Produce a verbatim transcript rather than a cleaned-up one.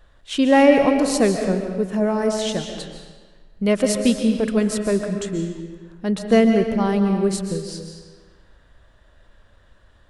She lay on the sofa with her eyes shut, never speaking but when spoken to, and then replying in whispers.